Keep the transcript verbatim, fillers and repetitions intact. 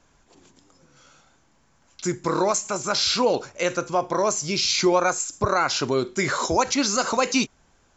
Ты просто зашел. Этот вопрос еще раз спрашиваю. Ты хочешь захватить?